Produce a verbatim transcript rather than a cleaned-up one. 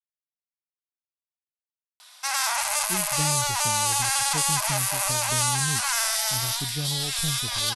Each band performer about the circumstances has been unique, and that the general principle